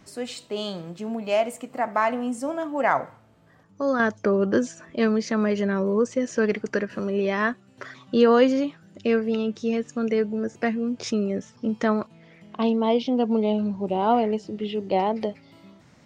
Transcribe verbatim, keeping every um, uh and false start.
pessoas têm de mulheres que trabalham em zona rural? Olá a todos, eu me chamo Edna Lúcia, sou agricultora familiar e hoje eu vim aqui responder algumas perguntinhas. Então, a imagem da mulher rural ela é subjugada